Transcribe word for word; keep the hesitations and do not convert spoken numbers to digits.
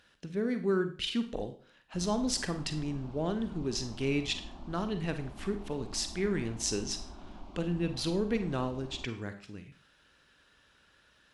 The very word pupil has almost come to mean one who is engaged not in having fruitful experiences, but in absorbing knowledge directly.